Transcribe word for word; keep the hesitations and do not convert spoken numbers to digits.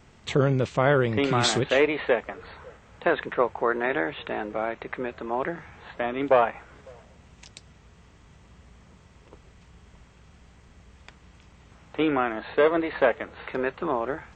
Turn the firing key switch. T minus eighty seconds. Test control coordinator, stand by to commit the motor. Standing by. T minus seventy seconds. Commit the motor.